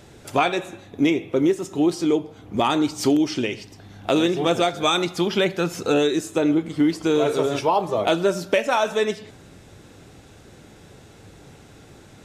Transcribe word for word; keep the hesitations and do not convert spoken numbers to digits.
War jetzt, nee, bei mir ist das größte Lob, war nicht so schlecht. Also wenn ich mal sage, es war nicht so schlecht, das äh, ist dann wirklich höchste... Weißt du, was die Schwaben sagen? Also das ist besser, als wenn ich...